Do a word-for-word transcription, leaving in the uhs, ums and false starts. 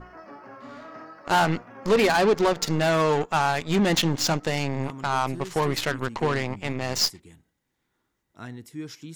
Um, Lydia, I would love to know, uh, you mentioned something um, before we started recording in this.